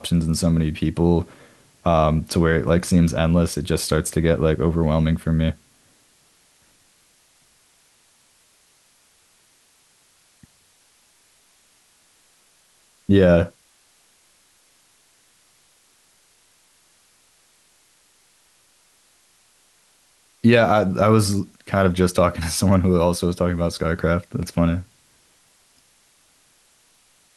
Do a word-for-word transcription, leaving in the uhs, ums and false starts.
options and so many people, um, to where it like seems endless, it just starts to get like overwhelming for me. Yeah. Yeah, I I was kind of just talking to someone who also was talking about SkyCraft. That's funny.